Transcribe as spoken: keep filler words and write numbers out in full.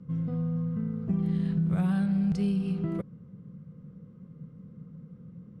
Run deep.